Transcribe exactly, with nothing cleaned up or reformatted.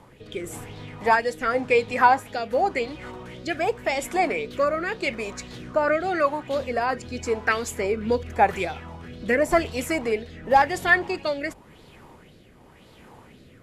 किस राजस्थान के इतिहास का वो दिन जब एक फैसले ने कोरोना के बीच करोड़ों लोगों को इलाज की चिंताओं से मुक्त कर दिया। दरअसल इसी दिन राजस्थान की कांग्रेस